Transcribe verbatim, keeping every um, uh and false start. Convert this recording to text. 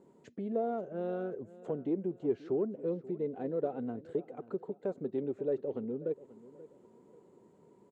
Spieler, äh, von dem du dir schon irgendwie den ein oder anderen Trick abgeguckt hast, mit dem du vielleicht auch in Nürnberg